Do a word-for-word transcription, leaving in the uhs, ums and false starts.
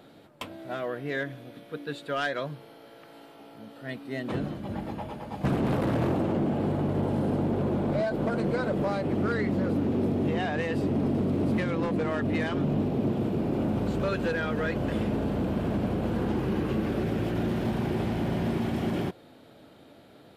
power here. We can put this to idle and crank the engine. Yeah, it's pretty good at five degrees, isn't it? Yeah, it is. Let's give it a little bit of R P M. Smooths it out right.